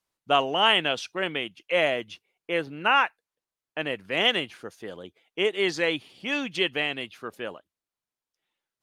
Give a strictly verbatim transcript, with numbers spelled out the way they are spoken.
the line of scrimmage edge is not an advantage for Philly. It is a huge advantage for Philly.